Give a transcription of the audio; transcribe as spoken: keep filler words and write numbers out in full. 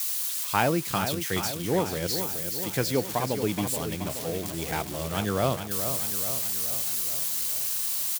highly concentrates highly your risk risk because you'll probably be funding the whole rehab loan on your own.